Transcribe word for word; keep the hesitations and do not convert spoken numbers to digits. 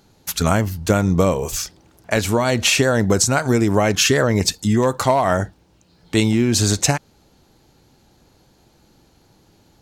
And I've done both as ride sharing, but it's not really ride sharing. It's your car being used as a taxi.